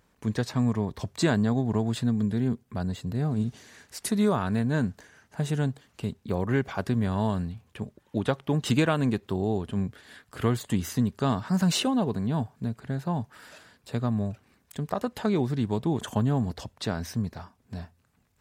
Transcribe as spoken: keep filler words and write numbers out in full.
문자창으로 덥지 않냐고 물어보시는 분들이 많으신데요. 이 스튜디오 안에는 사실은 이렇게 열을 받으면 좀 오작동 기계라는 게 또 좀 그럴 수도 있으니까 항상 시원하거든요. 네, 그래서 제가 뭐 좀 따뜻하게 옷을 입어도 전혀 뭐 덥지 않습니다. 네.